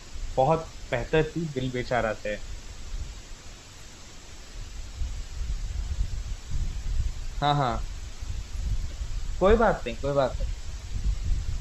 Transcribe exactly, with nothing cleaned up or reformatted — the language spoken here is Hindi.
बहुत बेहतर थी, दिल बेचारा थे। हाँ हाँ, कोई बात नहीं, कोई बात नहीं।